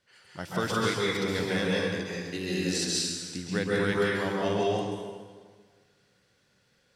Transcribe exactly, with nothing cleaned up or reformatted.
My first weightlifting event is the Red Brick Rumble